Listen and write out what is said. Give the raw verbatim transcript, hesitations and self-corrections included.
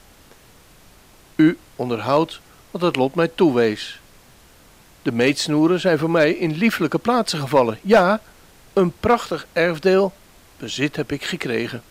U onderhoudt wat het lot mij toewees. De meetsnoeren zijn voor mij in lieflijke plaatsen gevallen. Ja, een prachtig erfdeel bezit heb ik gekregen.